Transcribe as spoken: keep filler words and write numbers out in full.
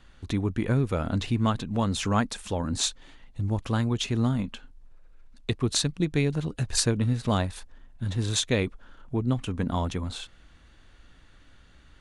would be over, and he might at once write to Florence in what language he liked. It would simply be a little episode in his life, and his escape would not have been arduous.